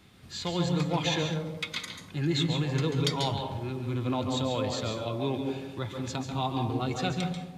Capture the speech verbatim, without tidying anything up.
Size of the washer in this one is a little bit odd, a little bit of an odd size, so I will reference that part number later.